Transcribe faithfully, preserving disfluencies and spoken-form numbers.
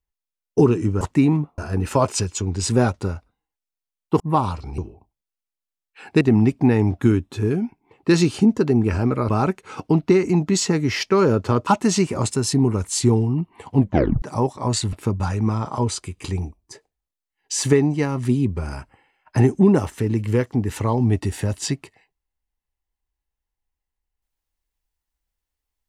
oder über dem eine Fortsetzung des Werther, doch war nicht so. Der dem Nickname Goethe, der sich hinter dem Geheimrat barg und der ihn bisher gesteuert hat, hatte sich aus der Simulation und auch aus Weimar ausgeklingt. Svenja Weber, eine unauffällig wirkende Frau Mitte vierzig,